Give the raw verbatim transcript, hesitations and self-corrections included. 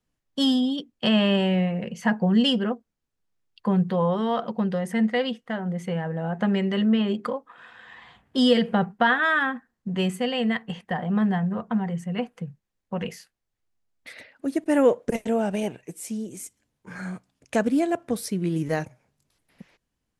y eh, sacó un libro con todo, con toda esa entrevista donde se hablaba también del médico y el papá de Selena está demandando a María Celeste por eso. Oye, pero, pero a ver, sí, s- ah, cabría la posibilidad